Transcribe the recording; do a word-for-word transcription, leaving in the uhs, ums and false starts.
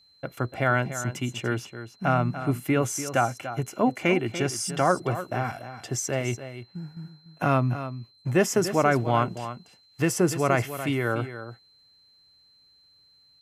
for parents and teachers um, who feel stuck, it's okay to just start with that, to say, um, this is what I want, this is what I fear,